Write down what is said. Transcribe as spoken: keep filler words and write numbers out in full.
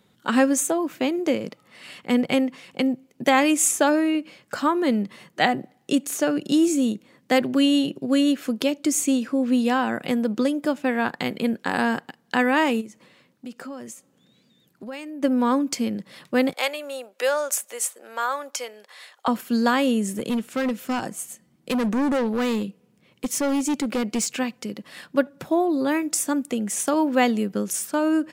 I was so offended. And and and that is so common, that it's so easy that we we forget to see who we are in the blink of our, in uh, our eyes, because when the mountain, when enemy builds this mountain of lies in front of us in a brutal way, it's so easy to get distracted. But Paul learned something so valuable, so